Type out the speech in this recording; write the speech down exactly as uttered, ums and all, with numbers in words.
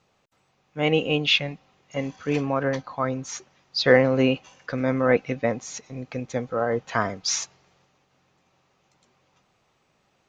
Many ancient and pre-modern coins certainly commemorate events in contemporary times.